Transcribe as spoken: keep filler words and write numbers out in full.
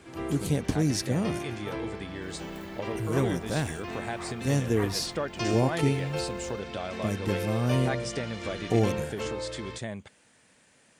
who can't please God. India over the years, although earlier this that. year, perhaps in then there's walking some sort of dialogue by divine Pakistan invited order. Officials to attend.